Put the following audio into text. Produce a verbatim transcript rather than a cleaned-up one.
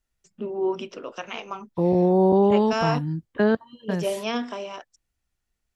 duo gitu loh karena emang Oh, mereka pantes. kerjanya kayak